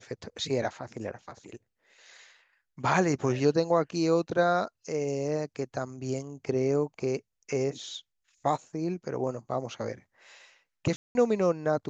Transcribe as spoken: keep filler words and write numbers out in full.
Perfecto. Sí, era fácil, era fácil. Vale, pues yo tengo aquí otra eh, que también creo que es fácil, pero bueno, vamos a ver. ¿Qué fenómeno natural